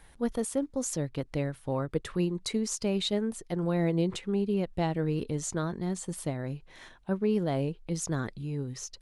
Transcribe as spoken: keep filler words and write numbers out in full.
With a simple circuit, therefore, between two stations and where an intermediate battery is not necessary, a relay is not used.